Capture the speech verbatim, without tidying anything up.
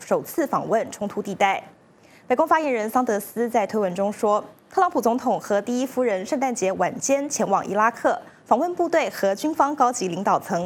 首次访问冲突地带。白宫发言人桑德斯在推文中说，特朗普总统和第一夫人圣诞节晚间前往伊拉克，访问部队和军方高级领导层。